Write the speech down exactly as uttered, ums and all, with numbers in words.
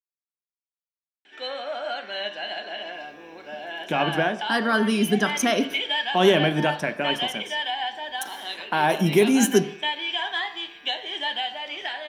Garbage bags? I'd rather use the duct tape. Oh yeah, maybe the duct tape. That makes more sense. Uh, you get to use the...